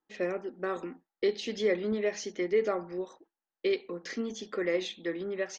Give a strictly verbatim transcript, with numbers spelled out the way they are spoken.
Shepherd, baron, étudie à l'université d'Édimbourg et au Trinity College de l'université.